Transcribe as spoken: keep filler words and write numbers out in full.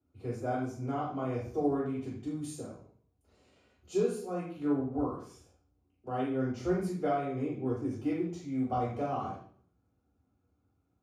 because that is not my authority to do so. Just like your worth, right? Your intrinsic value and innate worth is given to you by God.